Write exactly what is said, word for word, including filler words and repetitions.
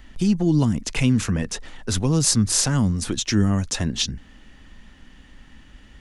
Feeble light came from it, as well as some sounds which drew our attention.